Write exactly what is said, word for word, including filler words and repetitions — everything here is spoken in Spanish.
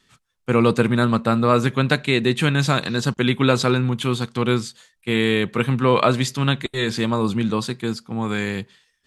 pero lo terminan matando. Haz de cuenta que, de hecho, en esa, en esa película salen muchos actores que, por ejemplo, ¿has visto una que se llama dos mil doce, que es como de